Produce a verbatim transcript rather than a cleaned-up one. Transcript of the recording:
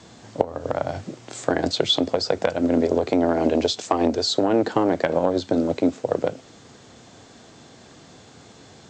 or uh, France or someplace like that, I'm going to be looking around and just find this one comic I've always been looking for, but